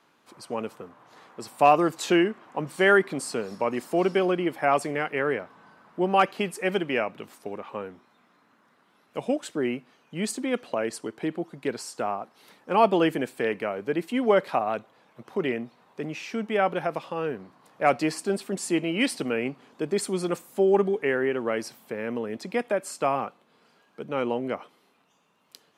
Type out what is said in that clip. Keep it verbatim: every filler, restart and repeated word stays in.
is one of them. As a father of two, I'm very concerned by the affordability of housing in our area. Will my kids ever be able to afford a home? Now, Hawkesbury used to be a place where people could get a start, and I believe in a fair go, that if you work hard and put in, then you should be able to have a home. Our distance from Sydney used to mean that this was an affordable area to raise a family and to get that start, but no longer.